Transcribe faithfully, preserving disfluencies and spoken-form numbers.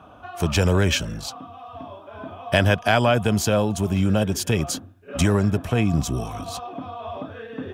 for generations and had allied themselves with the United States during the Plains Wars.